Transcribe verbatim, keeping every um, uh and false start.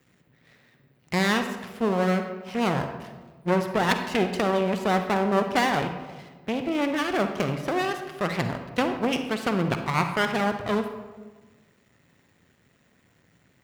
Ask for help. Goes back to telling yourself I'm okay. Maybe you're not okay, so ask for help. Don't wait for someone to offer help. Oh,